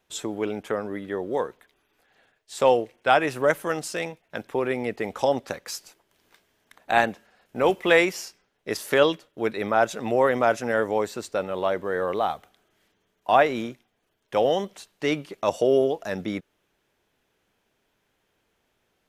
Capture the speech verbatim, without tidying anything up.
who will in turn read your work. So that is referencing and putting it in context. And no place is filled with imagine, more imaginary voices than a library or a lab. that is, don't dig a hole and be